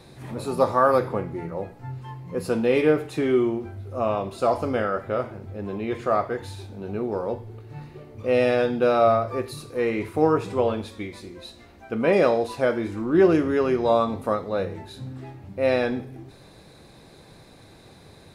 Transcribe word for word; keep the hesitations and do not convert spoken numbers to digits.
This is the harlequin beetle. It's a native to um, South America in the Neotropics in the New World, and uh, it's a forest-dwelling species. The males have these really, really long front legs, and